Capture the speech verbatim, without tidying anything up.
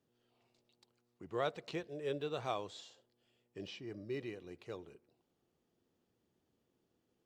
We brought the kitten into the house, and she immediately killed it.